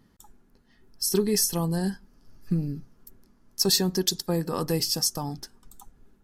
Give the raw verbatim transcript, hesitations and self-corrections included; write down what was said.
Z drugiej strony, hmm, co się tyczy twojego odejścia stąd…